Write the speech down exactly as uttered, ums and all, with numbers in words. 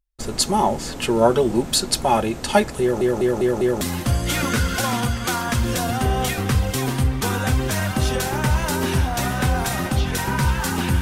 With its mouth, Gerardo loops its body tightly around.